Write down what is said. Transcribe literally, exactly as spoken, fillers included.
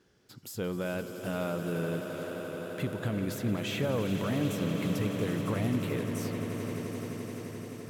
so that uh, the people coming to see my show in Branson can take their grandkids.